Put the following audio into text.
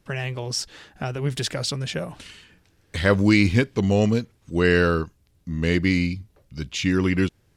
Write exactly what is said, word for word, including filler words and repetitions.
different angles uh, that we've discussed on the show. Have we hit the moment where maybe the cheerleaders